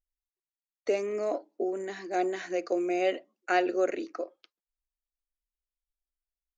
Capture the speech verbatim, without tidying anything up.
Tengo unas ganas de comer algo rico.